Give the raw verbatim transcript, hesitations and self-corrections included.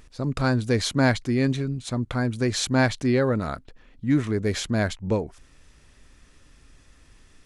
Sometimes they smashed the engine, sometimes they smashed the aeronaut. Usually they smashed both.